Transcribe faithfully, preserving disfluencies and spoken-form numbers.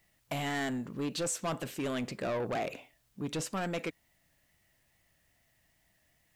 and we just want the feeling to go away. We just want to make a